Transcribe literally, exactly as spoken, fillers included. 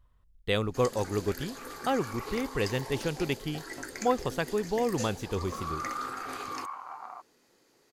তেওঁলোকৰ অগ্ৰগতি আৰু গোটেই প্ৰেজেণ্টেশ্যনটো দেখি মই সঁচাকৈ বৰ ৰোমাঞ্চিত হৈছিলোঁ।